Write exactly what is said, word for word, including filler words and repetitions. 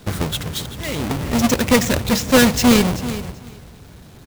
Isn't it the case that just thirteen